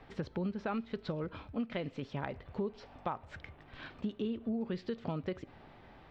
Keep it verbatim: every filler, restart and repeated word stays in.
das Bundesamt für Zoll- und Grenzsicherheit, kurz B A Z G. Die E U rüstet Frontex